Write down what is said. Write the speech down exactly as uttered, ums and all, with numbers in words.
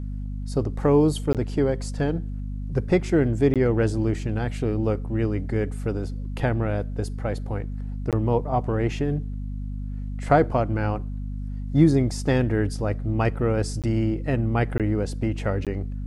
So the pros for the Q X ten, the picture and video resolution actually look really good for this camera at this price point. The remote operation, tripod mount, using standards like micro S D and micro U S B charging